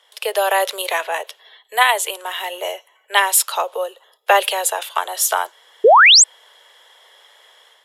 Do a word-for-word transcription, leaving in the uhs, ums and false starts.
که دارد می رود. نه از این محله، نه از کابل، بلکه از افغانستان.